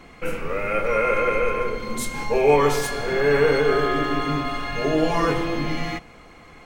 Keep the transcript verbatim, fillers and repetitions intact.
France or Spain or